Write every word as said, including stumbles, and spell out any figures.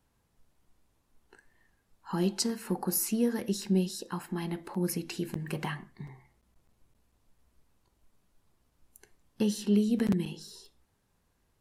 Heute fokussiere ich mich auf meine positiven Gedanken. Ich liebe mich